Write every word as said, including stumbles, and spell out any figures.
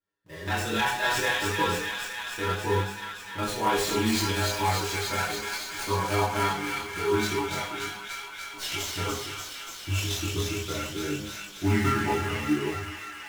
That's the that's that's that's the book. That book. That's why it's so easy to have positive factors. So without that, there is no happiness. It's just terrible. It's just a bunch of bad days. What do you think about that, yo?